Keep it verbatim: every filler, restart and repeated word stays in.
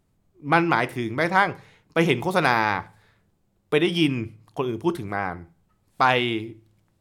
มันหมายถึงแม้กระทั่งไปเห็นโฆษณาไปได้ยินคนอื่นพูดถึงมันไป